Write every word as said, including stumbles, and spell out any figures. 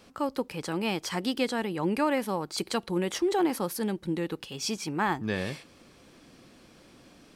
카카오톡 계정에 자기 계좌를 연결해서 직접 돈을 충전해서 쓰는 분들도 계시지만 네.